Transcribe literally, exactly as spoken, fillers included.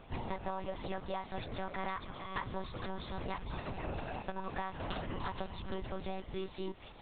佐藤義興阿蘇市長から阿蘇市長所やその他阿蘇地区租税推進